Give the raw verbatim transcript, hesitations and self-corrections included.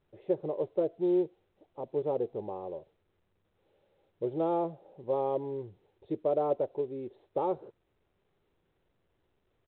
všechno ostatní a pořád je to málo. Možná vám připadá takový vztah